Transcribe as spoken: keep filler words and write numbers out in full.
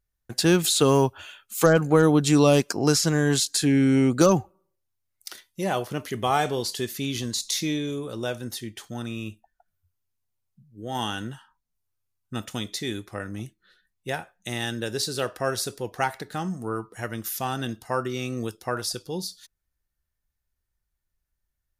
So, Fred, where would you like listeners to go? Yeah, open up your Bibles to Ephesians two, eleven through twenty-one. Not twenty-two, pardon me. Yeah, and uh, this is our participle practicum. We're having fun and partying with participles.